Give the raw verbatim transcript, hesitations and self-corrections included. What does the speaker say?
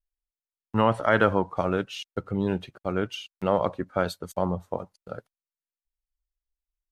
North Idaho College, a community college, now occupies the former fort site.